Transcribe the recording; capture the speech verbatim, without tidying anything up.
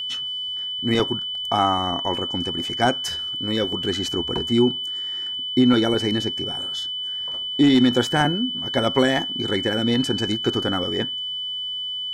no hi ha hagut uh, el recompte verificat, no hi ha hagut registre operatiu i no hi ha les eines activades. I mentrestant, a cada ple i reiteradament se'ns ha dit que tot anava bé.